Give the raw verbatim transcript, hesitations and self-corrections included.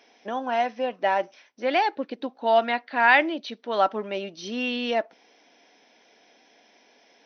Não é verdade. Diz ele: "É, porque tu come a carne, tipo, lá por meio-dia".